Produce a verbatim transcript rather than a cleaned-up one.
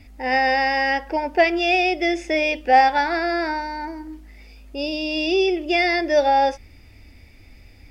accompagné de ses parents, il viendra